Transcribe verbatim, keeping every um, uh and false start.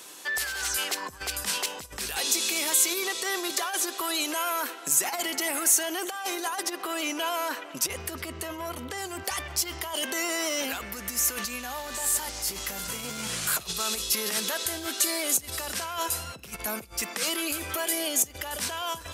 रज के हसीन ते मिजाज कोई ना, जहर जे हुसन दा इलाज कोई ना। जे तू किते मुर्दे नू टच कर दे, रब दी सोजीना ओदा सच कर दे। खब्बां विच रहिंदा तेनू चेज करदा, गीतां विच तेरी ही परहेज करदा।